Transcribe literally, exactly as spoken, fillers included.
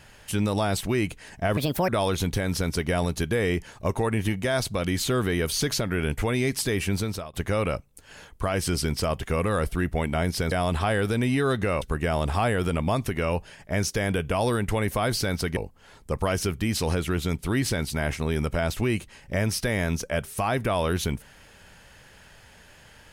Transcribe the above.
in the last week, averaging four dollars and ten cents a gallon today, according to Gas Buddy's survey of six hundred twenty-eight stations in South Dakota. Prices in South Dakota are three point nine cents per gallon higher than a year ago, per gallon higher than a month ago, and stand one dollar and twenty-five cents a gallon. The price of diesel has risen three cents nationally in the past week and stands at five dollars and